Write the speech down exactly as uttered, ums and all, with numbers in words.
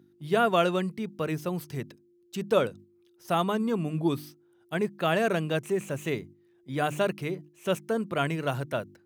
या वाळवंटी परिसंस्थेत चितळ, सामान्य मुंगूस आणि काळ्या रंगाचे ससे यासारखे सस्तन प्राणी राहतात.